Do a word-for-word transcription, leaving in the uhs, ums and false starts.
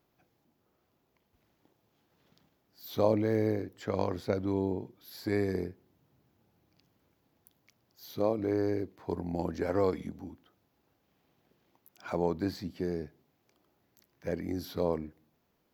سال چهارصد و سه سال پرماجرایی بود. حوادثی که در این سال